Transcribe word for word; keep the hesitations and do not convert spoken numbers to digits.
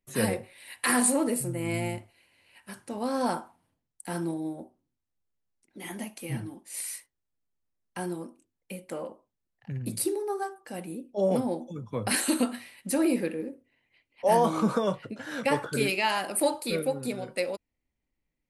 すよはい。ね。あ、そうでうすん。ね。あとは、あの、なんだっけ、うん。あの、あの、えっと、うん。生き物がっかりあ、はの、あいはい。のジョイフルあの、ああ、わガッキーかる。が、ポッキー、ポッキー持っうん。て